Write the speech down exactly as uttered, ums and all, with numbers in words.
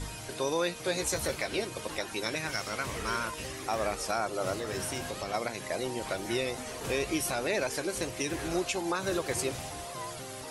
Todo esto es ese acercamiento, porque al final es agarrar a mamá, abrazarla, darle besitos, palabras de cariño también, eh, y saber, hacerle sentir mucho más de lo que siempre